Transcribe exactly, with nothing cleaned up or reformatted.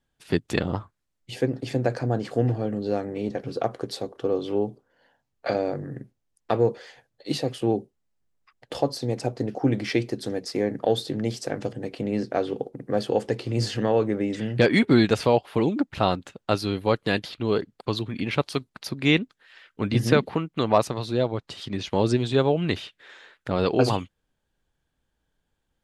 fit, ja. Ich finde, ich find, da kann man nicht rumheulen und sagen, nee, der hat uns abgezockt oder so. Ähm, aber ich sag so, trotzdem, jetzt habt ihr eine coole Geschichte zum Erzählen, aus dem Nichts einfach in der Chines, also, weißt du, auf der chinesischen Mauer gewesen. Ja, übel, das war auch voll ungeplant. Also wir wollten ja eigentlich nur versuchen, in die Innenstadt zu, zu gehen und die zu Mhm. erkunden und war es einfach so, ja, wollte ich chinesische Mauer sehen, wir so, ja, warum nicht? Da war da oben, Also haben